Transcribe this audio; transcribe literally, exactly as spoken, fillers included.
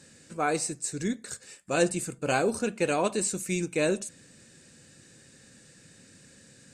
Weise zurück, weil die Verbraucher gerade so viel Geld